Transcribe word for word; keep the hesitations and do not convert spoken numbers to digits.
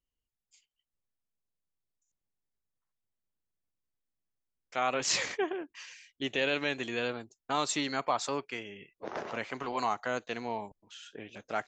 Claro, es- literalmente, literalmente. No, sí, me ha pasado que, por ejemplo, bueno, acá tenemos el track